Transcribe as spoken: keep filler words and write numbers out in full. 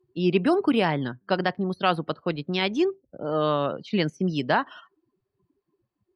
И ребенку реально, когда к нему сразу подходит не один э, член семьи, да,